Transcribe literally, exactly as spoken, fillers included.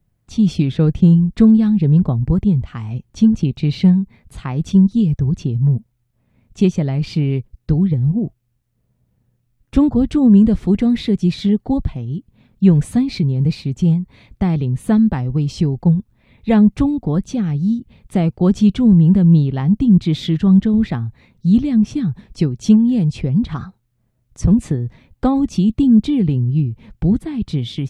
继续收听中央人民广播电台经济之声财经夜读节目，接下来是读人物。中国著名的服装设计师郭培用三十年的时间，带领三百位绣工，让中国嫁衣在国际著名的米兰定制时装周上一亮相就惊艳全场。从此，高级定制领域不再只是